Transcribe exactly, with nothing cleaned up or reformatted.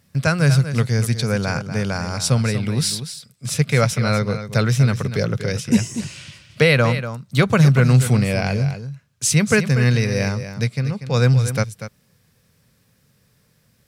Comentando eso, lo que has dicho de la, de la sombra y luz, sé que va a sonar algo tal vez inapropiado lo que decía, pero yo, por ejemplo, en un funeral, siempre he tenido la idea de que no podemos estar